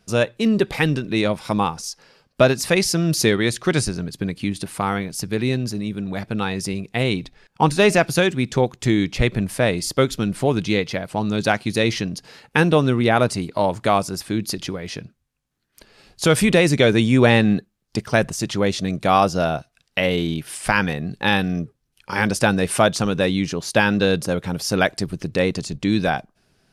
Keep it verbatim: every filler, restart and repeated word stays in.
independently of Hamas. But it's faced some serious criticism. It's been accused of firing at civilians and even weaponizing aid. On today's episode, we talk to Chapin Fay, spokesman for the G H F, on those accusations and on the reality of Gaza's food situation. So a few days ago, the U N declared the situation in Gaza a famine, and I understand they fudged some of their usual standards. They were kind of selective with the data to do that.